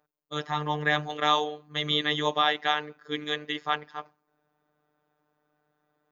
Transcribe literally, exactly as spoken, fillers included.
เออทางโรงแรมของเราไม่มีนโยบายการคืนเงิน refund ครับ